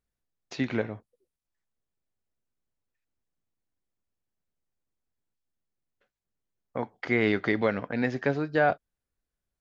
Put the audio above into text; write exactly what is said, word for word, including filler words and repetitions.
Sí, claro. Ok, ok, bueno, en ese caso ya